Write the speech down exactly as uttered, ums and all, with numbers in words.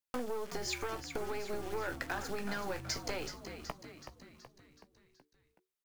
will disrupt the way we work as we know it today.